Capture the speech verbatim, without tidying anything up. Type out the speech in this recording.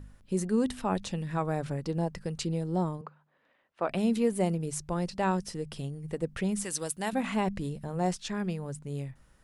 His good fortune, however, did not continue long, for envious enemies pointed out to the king that the princess was never happy unless Charming was near.